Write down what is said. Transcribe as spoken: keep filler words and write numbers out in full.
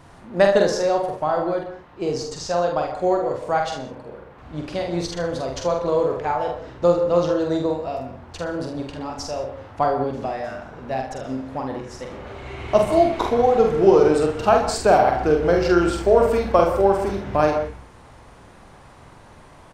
method of sale for firewood is to sell it by cord or a fraction of a cord. You can't use terms like truckload or pallet. Those, those are illegal um, terms, and you cannot sell firewood by uh, that um, quantity statement. A full cord of wood is a tight stack that measures four feet by four feet by